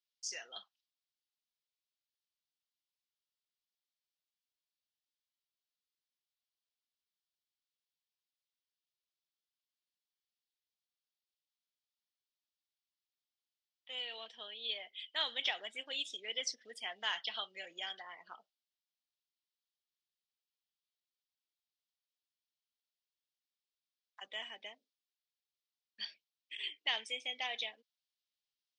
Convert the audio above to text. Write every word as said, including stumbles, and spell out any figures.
险了。对，我同意。那我们找个机会一起约着去浮潜吧，正好我们有一样的爱好。好的，好的。那我们今天先到这儿。